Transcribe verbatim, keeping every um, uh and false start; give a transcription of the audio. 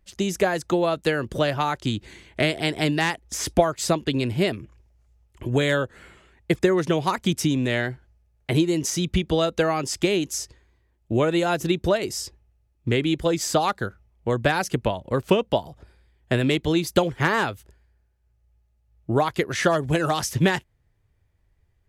these guys go out there and play hockey, and, and, and that sparks something in him, where if there was no hockey team there and he didn't see people out there on skates, what are the odds that he plays? Maybe he plays soccer or basketball or football, and the Maple Leafs don't have Rocket Richard winner Austin Matthews.